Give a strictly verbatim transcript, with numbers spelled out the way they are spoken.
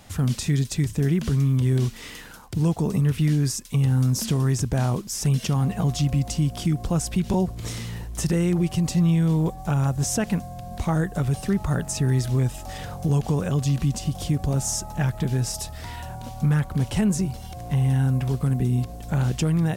from two to two thirty, bringing you local interviews and stories about Saint John L G B T Q plus people. Today we continue uh, the second part of a three-part series with local L G B T Q plus activist Mac McKenzie, and we're going to be uh, joining that